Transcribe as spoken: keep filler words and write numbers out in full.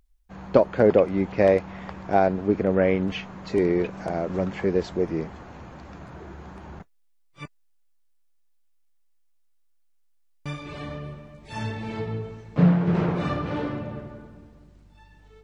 dot co dot U K, and we can arrange to uh, run through this with you.